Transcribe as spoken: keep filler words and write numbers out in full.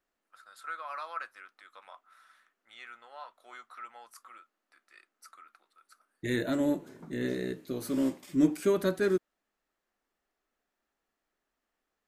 それが現れてるっていうか、まあ、見えるのはこういう車を作るって言って作るってことですかね。えー、あの、えーっと、その目標を立てる